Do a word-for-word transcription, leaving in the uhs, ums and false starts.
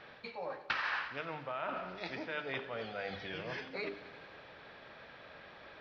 four. Ganun ba? Mister eight point nine zero? eight